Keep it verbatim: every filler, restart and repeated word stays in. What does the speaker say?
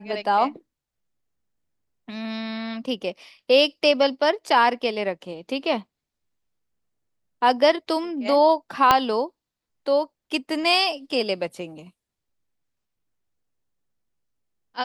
बताओ। हम्म ठीक है। एक टेबल पर चार केले रखे हैं, ठीक है। अगर तुम ठीक दो है। खा लो तो कितने केले बचेंगे?